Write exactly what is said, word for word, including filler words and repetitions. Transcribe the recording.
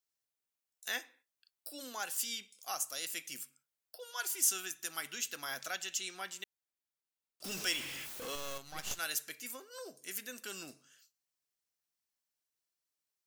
E? Cum ar fi asta, efectiv? Cum ar fi să vezi, te mai duci, te mai atrage ce imagine cumperi uh, mașina respectivă? Nu, evident că nu.